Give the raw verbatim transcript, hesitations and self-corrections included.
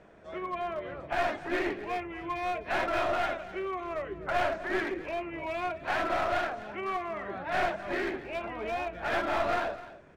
Who are we? S P! What do we want? M L S! Who are we? S P! What do we want? M L S! Who are we? S P! What do we want? M L S!